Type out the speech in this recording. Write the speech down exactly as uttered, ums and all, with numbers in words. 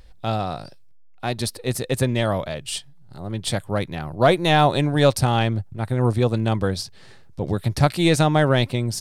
Uh, I just it's it's a narrow edge. Uh, let me check right now. Right now, in real time, I'm not going to reveal the numbers, but where Kentucky is on my rankings,